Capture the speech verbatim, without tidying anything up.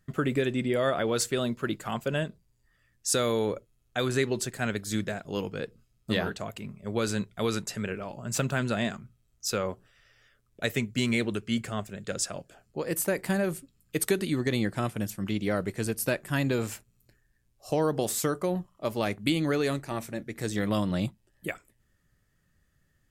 pretty good at D D R. I was feeling pretty confident. So I was able to kind of exude that a little bit when yeah. we were talking. It wasn't, I wasn't timid at all. And sometimes I am. So I think being able to be confident does help. Well, it's that kind of, it's good that you were getting your confidence from D D R because it's that kind of horrible circle of like being really unconfident because you're lonely. Yeah.